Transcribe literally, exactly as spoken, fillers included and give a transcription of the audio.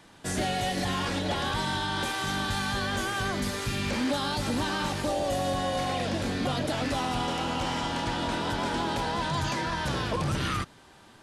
C'est la la, maghapon, matama.